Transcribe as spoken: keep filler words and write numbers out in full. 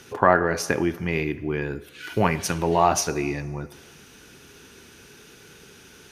progress that we've made with points and velocity and with